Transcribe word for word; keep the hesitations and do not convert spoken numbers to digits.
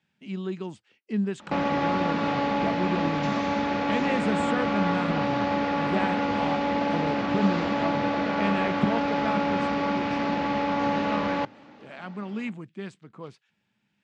illegals in this country that we don't even know. And there's a certain amount of them that are of a criminal element. And I talked about this, you know, and I'm going to leave with this because